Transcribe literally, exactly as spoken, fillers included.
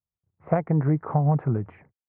secondary cartilage.